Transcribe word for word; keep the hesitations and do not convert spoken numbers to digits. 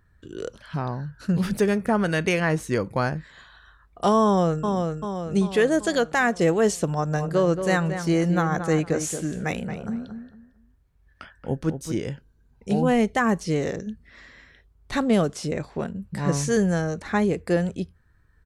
好，这跟他们的恋爱史有关。哦哦哦，你觉得这个大姐为什么能够这样接纳这个师妹呢？我不解，因为大姐她没有结婚，可是呢她也跟一